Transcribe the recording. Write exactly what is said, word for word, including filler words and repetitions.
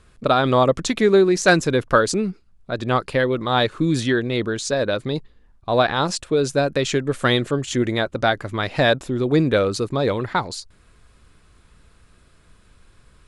But I am not a particularly sensitive person. I did not care what my who's your neighbors said of me. All I asked was that they should refrain from shooting at the back of my head through the windows of my own house.